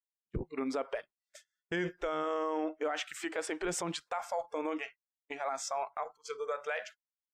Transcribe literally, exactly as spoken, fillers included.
o Bruno Zapelli. Então, eu acho que fica essa impressão de estar tá faltando alguém em relação ao torcedor do Atlético.